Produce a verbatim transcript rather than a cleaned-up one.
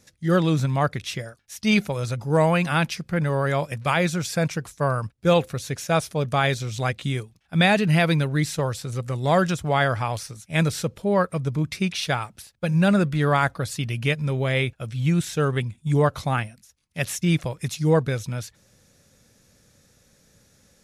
you're losing market share. Stifel is a growing entrepreneurial, advisor-centric firm built for successful advisors like you. Imagine having the resources of the largest wirehouses and the support of the boutique shops, but none of the bureaucracy to get in the way of you serving your clients. At Stifel, it's your business.